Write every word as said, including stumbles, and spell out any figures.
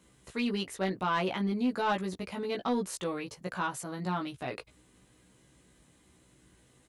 Three weeks went by, and the new guard was becoming an old story to the castle and army folk.